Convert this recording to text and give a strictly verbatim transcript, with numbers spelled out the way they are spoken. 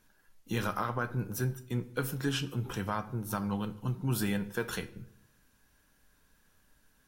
Ihre Arbeiten sind in öffentlichen und privaten Sammlungen und Museen vertreten.